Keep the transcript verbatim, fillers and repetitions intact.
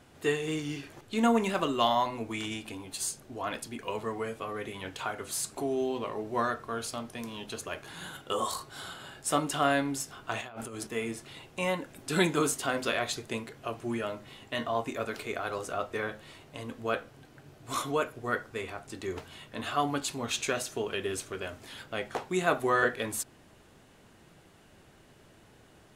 day. You know when you have a long week and you just want it to be over with already and you're tired of school or work or something and you're just like, ugh. Sometimes I have those days, and during those times I actually think of Wooyoung and all the other K-idols out there and what what work they have to do and how much more stressful it is for them. Like, we have work and